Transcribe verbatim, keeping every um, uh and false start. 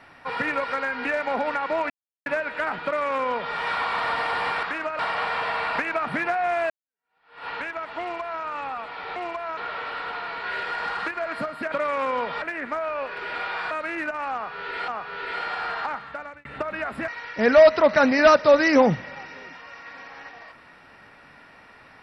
Pido que le enviemos una bulla del Castro. ¡Viva, viva Fidel! ¡Viva Cuba! ¡Cuba! ¡Viva el socialismo! ¡La vida! ¡Hasta la victoria! El otro candidato dijo...